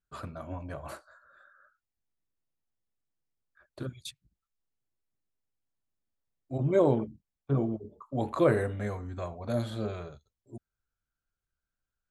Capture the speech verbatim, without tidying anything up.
很难忘掉了。对，我没有，对，我我个人没有遇到过，但是